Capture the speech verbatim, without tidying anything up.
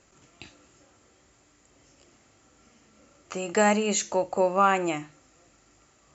ты горишь коко ваня